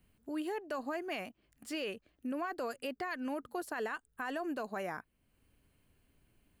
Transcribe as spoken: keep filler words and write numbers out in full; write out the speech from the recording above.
ᱩᱭᱦᱟᱹᱨ ᱫᱚᱦᱚᱭ ᱢᱮ ᱡᱮ ᱱᱚᱶᱟ ᱫᱚ ᱮᱴᱟᱜ ᱱᱳᱴ ᱠᱚ ᱥᱟᱞᱟᱜ ᱟᱞᱚᱢ ᱫᱚᱦᱚᱭᱟ ᱾